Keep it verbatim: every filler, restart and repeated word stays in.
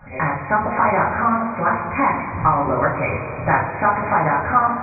at shopify dot com slash tech, all lowercase. That's shopify dot com